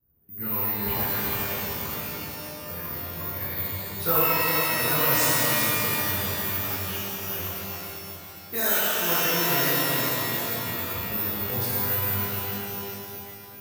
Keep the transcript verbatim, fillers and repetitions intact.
Go. So, yeah.